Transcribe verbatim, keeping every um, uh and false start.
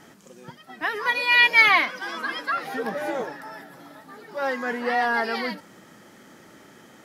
Vamos, Mariana! Vai, Mariana! Muito...